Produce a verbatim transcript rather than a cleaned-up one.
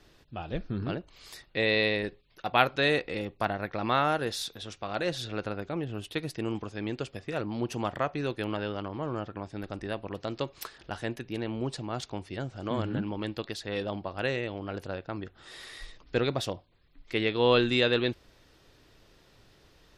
Vale. Uh-huh. ¿Vale? Eh, aparte, eh, para reclamar es, esos pagarés, esas letras de cambio, esos cheques, tienen un procedimiento especial, mucho más rápido que una deuda normal, una reclamación de cantidad. Por lo tanto, la gente tiene mucha más confianza, ¿no? Uh-huh. En el momento que se da un pagaré o una letra de cambio. ¿Pero qué pasó? Que llegó el día del vencimiento